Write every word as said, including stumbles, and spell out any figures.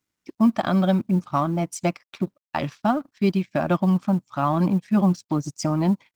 unter anderem im Frauennetzwerk Club Alpha für die Förderung von Frauen in Führungspositionen